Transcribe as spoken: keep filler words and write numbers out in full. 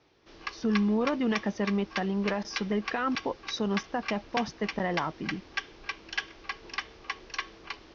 Sul muro di una casermetta all'ingresso del campo sono state apposte tre lapidi.